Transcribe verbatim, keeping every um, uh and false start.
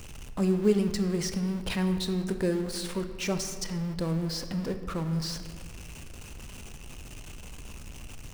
Are you willing to risk an encounter with the ghost for just ten dollars and a promise?